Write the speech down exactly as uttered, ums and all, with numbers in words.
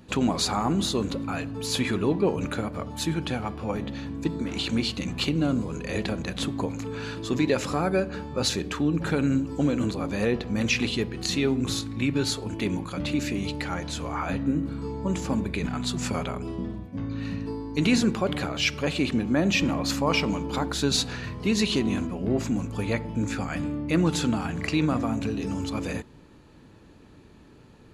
Thomas Harms und als Psychologe und Körperpsychotherapeut widme ich mich den Kindern und Eltern der Zukunft, sowie der Frage, was wir tun können, um in unserer Welt menschliche Beziehungs-, Liebes- und Demokratiefähigkeit zu erhalten und von Beginn an zu fördern. In diesem Podcast spreche ich mit Menschen aus Forschung und Praxis, die sich in ihren Berufen und Projekten für einen emotionalen Klimawandel in unserer Welt